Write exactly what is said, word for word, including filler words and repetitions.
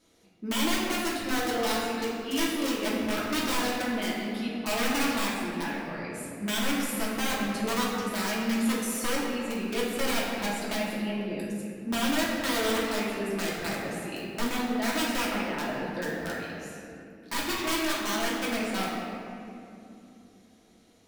Men are perfect charge allows you to easily import my data from Mint and keep all of my taxing categories. Matter's simple and intuitive design makes it so easy to get set up, customize, and use. Matter prioritizes my privacy and will never sell my data to third parties. I can try out Matter for myself.